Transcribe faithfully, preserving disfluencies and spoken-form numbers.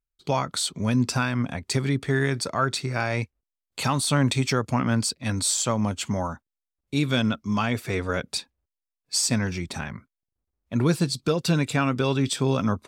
blocks, win time, activity periods, R T I, counselor and teacher appointments, and so much more. Even my favorite, Synergy Time. And with its built-in accountability tool and